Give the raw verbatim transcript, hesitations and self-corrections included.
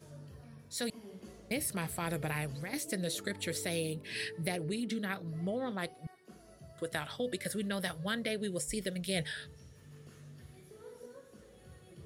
So, yes, my Father, but I rest in the scripture saying that we do not mourn like without hope, because we know that one day we will see them again.